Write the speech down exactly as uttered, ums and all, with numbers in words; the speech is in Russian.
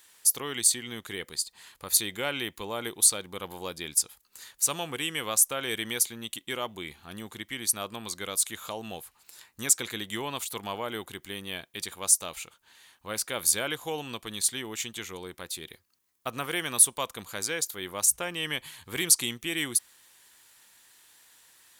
строили сильную крепость. По всей Галлии пылали усадьбы рабовладельцев. В самом Риме восстали ремесленники и рабы. Они укрепились на одном из городских холмов. Несколько легионов штурмовали укрепления этих восставших. Войска взяли холм, но понесли очень тяжелые потери. Одновременно с упадком хозяйства и восстаниями в Римской империи